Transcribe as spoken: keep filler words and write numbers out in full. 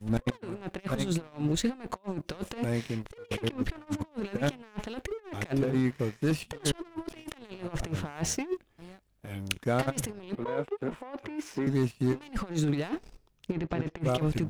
να, να τρέχω στους δρόμους, είχαμε COVID τότε, δεν είχα και με ποιον να βγω, δηλαδή και να ήθελα, τι να κάνω. Τέλος πάντων, οπότε ήταν λίγο αυτή η φάση. Κάποια στιγμή λοιπόν ο Φώτης μένει χωρίς δουλειά, γιατί παραιτήθηκε από αυτή